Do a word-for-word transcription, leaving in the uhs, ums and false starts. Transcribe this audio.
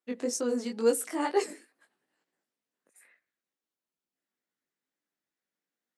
De pessoas de duas caras.